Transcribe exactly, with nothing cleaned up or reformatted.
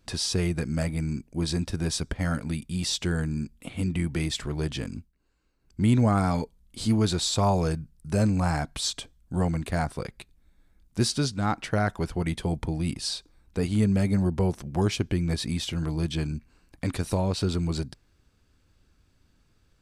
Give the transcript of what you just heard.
to say that Meghan was into this apparently Eastern Hindu-based religion. Meanwhile, he was a solid, then lapsed, Roman Catholic. This does not track with what he told police, that he and Meghan were both worshiping this Eastern religion and Catholicism was a